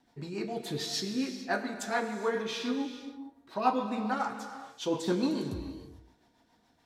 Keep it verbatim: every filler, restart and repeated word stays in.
Be able to see it every time you wear the shoe? Probably not. So to me,